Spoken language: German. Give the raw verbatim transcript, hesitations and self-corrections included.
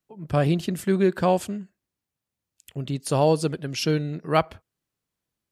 ein paar Hähnchenflügel kaufen und die zu Hause mit einem schönen Rub